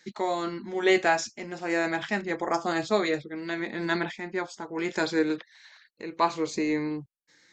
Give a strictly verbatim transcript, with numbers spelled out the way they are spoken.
y con muletas en una salida de emergencia por razones obvias, porque en una, en una emergencia obstaculizas el, el paso si,